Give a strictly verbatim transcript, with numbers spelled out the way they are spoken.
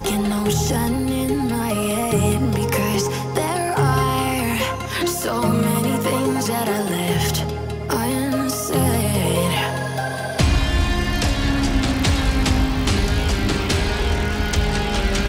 An ocean in my head, because there are so many things that I left unsaid.